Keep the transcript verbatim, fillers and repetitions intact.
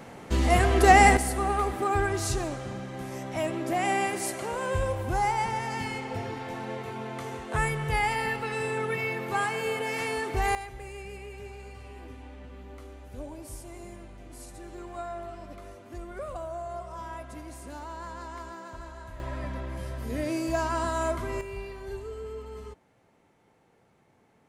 And for worship, and for faith, I never invited them in. Though it seems to the world they were all I desired, they are